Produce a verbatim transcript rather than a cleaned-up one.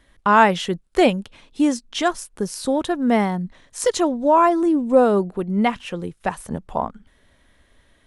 I should think he is just the sort of man such a wily rogue would naturally fasten upon."